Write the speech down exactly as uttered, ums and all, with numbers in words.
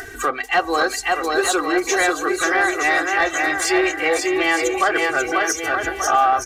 From Evelyn, Evelyn, this is a retransfer and as you can see, it commands quite a presence. Uh,